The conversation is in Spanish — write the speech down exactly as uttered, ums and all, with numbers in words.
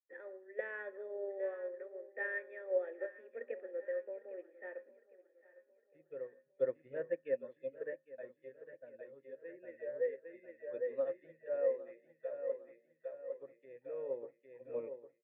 a un lago, a una montaña o algo así, porque pues no tengo cómo movilizarme. Sí, pero pero fíjate que no siempre hay que irse tan lejos. Yo te di la idea de, pues, de una finca o de, porque es lo, como lo